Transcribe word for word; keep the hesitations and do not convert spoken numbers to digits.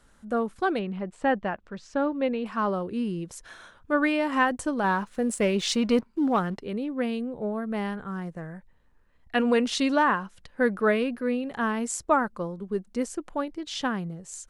Though Fleming had said that for so many Hallow Eves, Maria had to laugh and say she didn't want any ring or man either. And when she laughed, her gray-green eyes sparkled with disappointed shyness,